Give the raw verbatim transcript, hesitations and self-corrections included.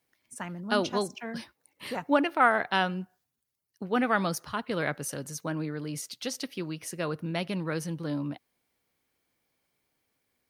Simon Winchester. Oh, well, yeah. One of our um, one of our most popular episodes is one we released just a few weeks ago with Megan Rosenblum.